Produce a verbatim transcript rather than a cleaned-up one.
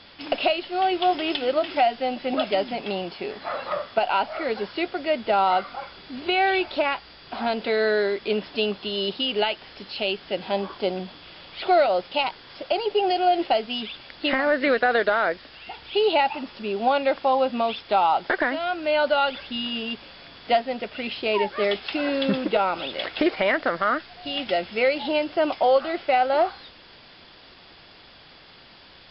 Occasionally we'll leave little presents and he doesn't mean to. But Oscar is a super good dog, very cat hunter instincty. He likes to chase and hunt and squirrels, cats, anything little and fuzzy. He How is he with other dogs? He happens to be wonderful with most dogs. Okay. Some male dogs he doesn't appreciate if they're too dominant. He's handsome, huh? He's a very handsome older fella.